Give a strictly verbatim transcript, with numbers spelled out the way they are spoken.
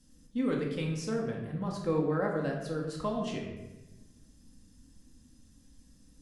You are the king's servant and must go wherever that service calls you.